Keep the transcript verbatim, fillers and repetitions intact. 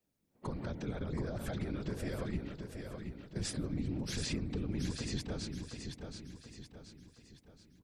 Contarte la realidad. Alguien nos decía hoy, nos decía hoy, es lo mismo, se siente lo mismo que si estás, si estás, si estás.